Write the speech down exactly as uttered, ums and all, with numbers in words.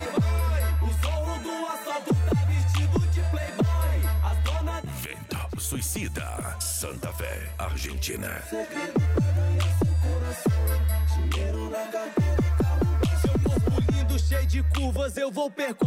O zorro do assalto tá vestido de playboy. As donas... Vento Suicida, Santa Fé, Argentina. Segredo pra ganhar seu coração. Dinheiro na carteira, carro. Seu corpo lindo, cheio de curvas, eu vou percorrer.